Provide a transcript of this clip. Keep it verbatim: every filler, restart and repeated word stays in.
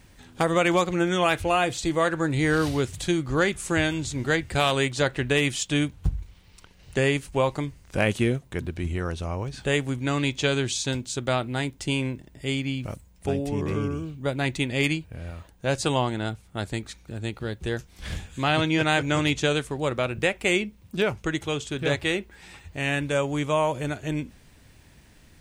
Hi, everybody. Welcome to New Life Live. Steve Arterburn here with two great friends and great colleagues, Doctor Dave Stoop. Dave, welcome. Thank you. Good to be here, as always. Dave, we've known each other since about nineteen eighty-four. About nineteen eighty. About nineteen eighty? Yeah. That's a long enough, I think, I think right there. Mylan, you and I have known each other for, what, about a decade? Yeah. Pretty close to a yeah. decade. And uh, we've all... And, and